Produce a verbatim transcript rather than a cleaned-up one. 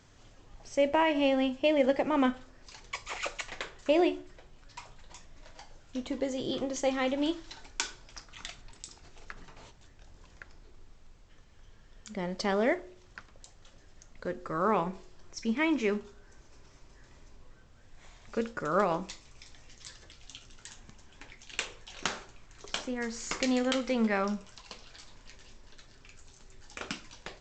Say bye, Haley. Haley, look at Mama. Haley. You too busy eating to say hi to me? Gonna tell her? Good girl. It's behind you. Good girl. See our skinny little dingo.